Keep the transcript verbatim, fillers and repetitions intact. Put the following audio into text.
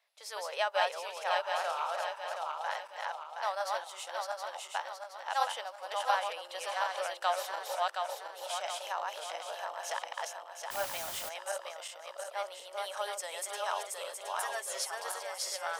就是我要不要继续跳，要不要继续跳，要不要怎么办？那我那时候就选，那我那时候就选，那我选的普通话原因就是他们就是告诉我，要告诉你选跳啊，选跳啊，窄啊，什么窄，我也没有选，也没有没有选，那你你以后就只能一直跳舞，你真的只想做这件事吗？